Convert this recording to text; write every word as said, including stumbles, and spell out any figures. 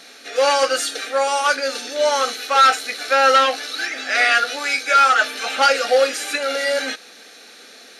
Well, this frog is one feisty fellow, and we gotta hoist him in.